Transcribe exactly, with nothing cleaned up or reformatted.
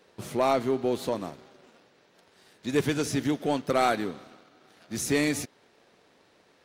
Flávio Bolsonaro. De Defesa Civil, contrário. De Ciência